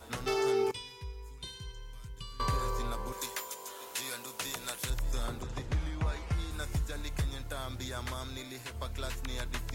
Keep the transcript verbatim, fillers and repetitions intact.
naona ando Dressing na booty Jia nduthi na dress nduthi Niliwai na kijani kenye ntaambia mam nilihepa class ni hadi